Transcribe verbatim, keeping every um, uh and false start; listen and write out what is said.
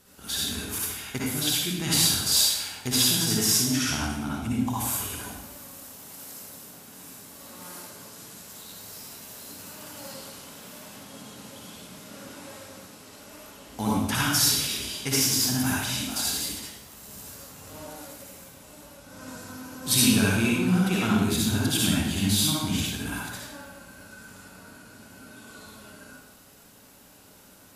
Etwas viel Besseres. Es versetzt den Steinmann in Aufregung. Und tatsächlich, es ist ein Weibchen, was er sieht. Sie dagegen hat die Anwesenheit des Männchens noch nicht bemerkt.